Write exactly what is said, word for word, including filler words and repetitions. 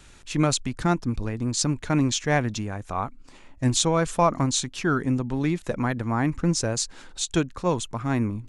She must be contemplating some cunning strategy, I thought, and so I fought on secure in the belief that my divine princess stood close behind me.